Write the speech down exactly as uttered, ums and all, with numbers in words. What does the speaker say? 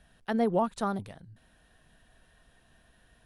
And they walked on again.